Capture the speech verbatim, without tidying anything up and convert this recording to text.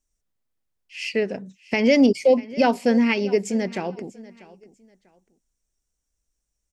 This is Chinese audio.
是的，反正你说要分他一个劲的找补。